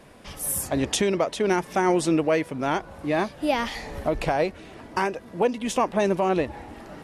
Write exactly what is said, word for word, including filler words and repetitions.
And you're two and about two and a half thousand away from that, yeah? Yeah. Okay. And when did you start playing the violin?